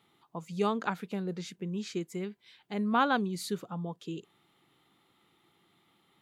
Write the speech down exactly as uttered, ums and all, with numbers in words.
of Young African Leadership Initiative, and Malam Yusuf Amoke.